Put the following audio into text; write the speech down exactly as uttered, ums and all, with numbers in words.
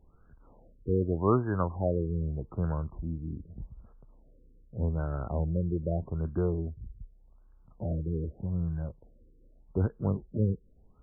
there was a version of Halloween that came on T V. And uh, I remember back in the day, uh, they were saying that the, when, when